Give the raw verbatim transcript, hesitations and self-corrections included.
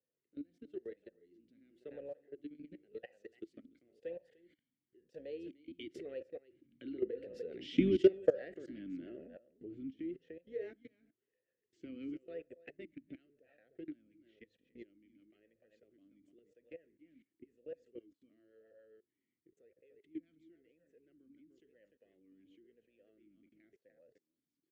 unless there's already a reason to have someone like her doing it, unless it's for smoke casting, to me, it's like, like a little bit concerning. She was up for X-Men, though, wasn't she? Yeah. So it was like, I think it's bound to happen. I think she's, you know, reminding herself on these lists again. These lists, folks, are, it's like, hey, if you have a certain number of Instagram followers, you're going to be on the casting list.